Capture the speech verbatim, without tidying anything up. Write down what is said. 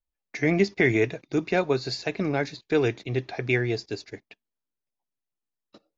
During this period, Lubya was the second largest village in the Tiberias District.